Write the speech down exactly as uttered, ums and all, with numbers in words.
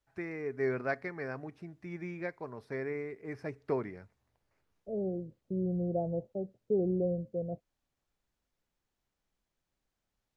Te- de verdad que me da mucha intriga conocer eh, esa historia. Ey, sí, mira, me fue excelente, no